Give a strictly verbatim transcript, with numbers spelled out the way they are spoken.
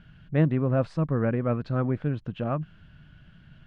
Mandy will have supper ready by the time we finish the job.